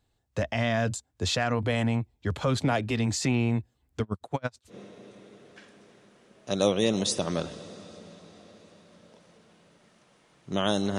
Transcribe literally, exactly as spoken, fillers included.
the ads, the shadow banning, your post not getting seen, the request. الأوعية المستعملة مع أنها